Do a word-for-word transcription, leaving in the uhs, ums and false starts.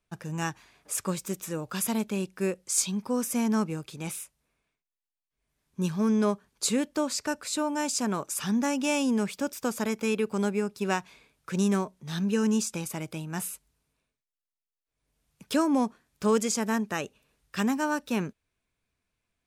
膜が少しずつ侵されていく進行性の病気です。日本の中途視覚障害者の三大原因の一つとされているこの病気は国の難病に指定されています。今日も当事者団体神奈川県